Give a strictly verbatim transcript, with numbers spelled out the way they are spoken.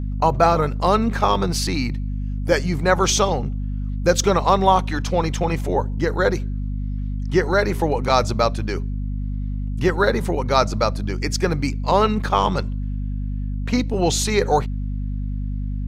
about an uncommon seed that you've never sown that's going to unlock your twenty twenty-four. Get ready. Get ready for what God's about to do. Get ready for what God's about to do. It's going to be uncommon. People will see it or